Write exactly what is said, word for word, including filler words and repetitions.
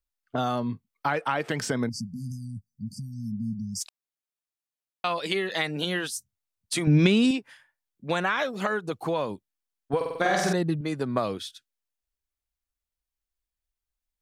Um, I, I think Simmons. Oh, here and here's to me, when I heard the quote, what fascinated me the most